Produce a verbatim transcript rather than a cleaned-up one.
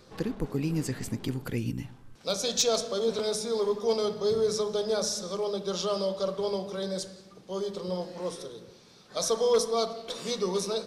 Три покоління захисників України. На цей час повітряні сили виконують бойові завдання з охорони державного кордону України в повітряному просторі. Особовий склад віду